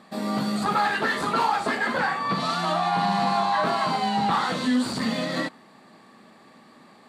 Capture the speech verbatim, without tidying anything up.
Somebody make some noise in your back. Are you serious?